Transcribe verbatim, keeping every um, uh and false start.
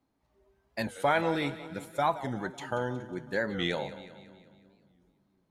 And finally the falcon returned with their meal.